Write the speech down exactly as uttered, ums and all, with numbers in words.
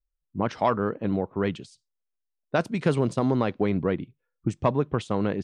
much harder and more courageous. That's because when someone like Wayne Brady, whose public persona is